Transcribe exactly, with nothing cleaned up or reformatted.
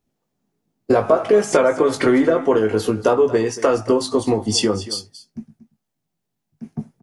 La patria estará construida por el resultado de estas dos cosmovisiones.